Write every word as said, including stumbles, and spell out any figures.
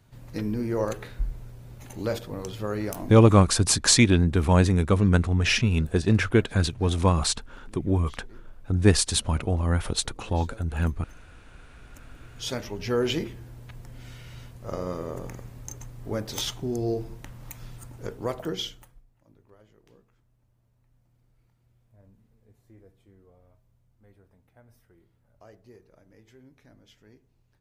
in New York, left when I was very young. The oligarchs had succeeded in devising a governmental machine as intricate as it was vast that worked, and this despite all our efforts to clog and hamper. Central Jersey, uh, went to school at Rutgers, undergraduate work. And I see that you uh, majored in chemistry. I did. I majored in chemistry.